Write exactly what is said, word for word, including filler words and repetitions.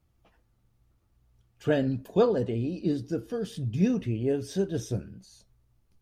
Tranquillity is the first duty of citizens.